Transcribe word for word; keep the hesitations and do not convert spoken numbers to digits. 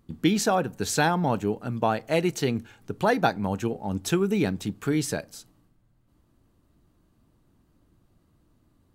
B-side of the sound module and by editing the playback module on two of the empty presets.